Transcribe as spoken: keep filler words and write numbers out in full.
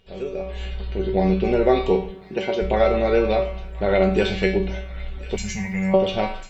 La deuda, porque cuando tú en el banco dejas de pagar una deuda, la garantía se ejecuta. Pues eso es lo que le va a pasar